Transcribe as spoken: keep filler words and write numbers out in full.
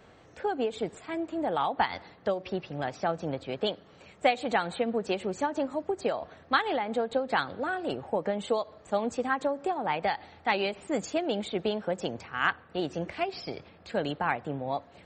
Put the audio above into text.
特别是餐厅的老板都批评了宵禁的决定。在市长宣布结束宵禁后不久，马里兰州州长拉里·霍根说，从其他州调来的大约四千名士兵和警察也已经开始撤离巴尔的摩。